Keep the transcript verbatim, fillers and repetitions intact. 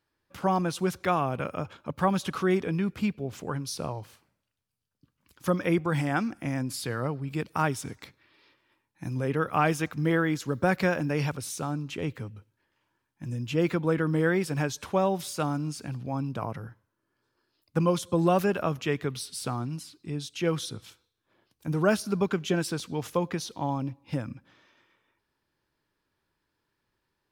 promise with God, a, a promise to create a new people for himself. From Abraham and Sarah, we get Isaac. And later, Isaac marries Rebekah, and they have a son, Jacob. And then Jacob later marries and has twelve sons and one daughter. The most beloved of Jacob's sons is Joseph. And the rest of the book of Genesis will focus on him.